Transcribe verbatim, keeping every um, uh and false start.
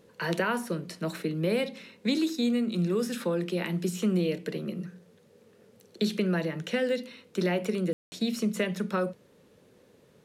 All das und noch viel mehr will ich Ihnen in loser Folge ein bisschen näher bringen. Ich bin Marianne Keller, die Leiterin des Archivs im Zentrum Paul